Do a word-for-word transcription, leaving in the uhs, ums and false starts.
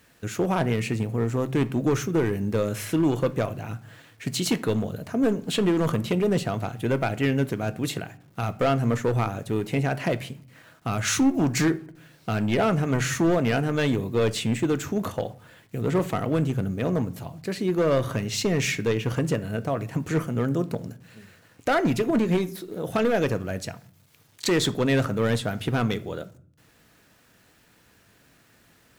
说话这件事情，或者说对读过书的人的思路和表达是极其隔膜的。他们甚至有一种很天真的想法，觉得把这人的嘴巴堵起来啊，不让他们说话就天下太平啊。殊不知啊，你让他们说，你让他们有个情绪的出口，有的时候反而问题可能没有那么糟。这是一个很现实的，也是很简单的道理，但不是很多人都懂的。当然，你这个问题可以换另外一个角度来讲，这也是国内的很多人喜欢批判美国的。